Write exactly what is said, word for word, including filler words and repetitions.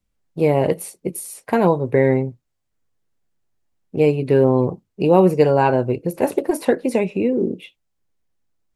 Yeah, it's it's kind of overbearing. Yeah, you do. You always get a lot of it because that's because turkeys are huge.